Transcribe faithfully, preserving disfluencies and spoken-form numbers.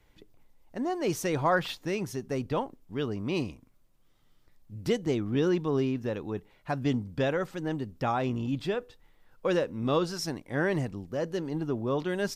And then they say harsh things that they don't really mean. Did they really believe that it would have been better for them to die in Egypt, or that Moses and Aaron had led them into the wilderness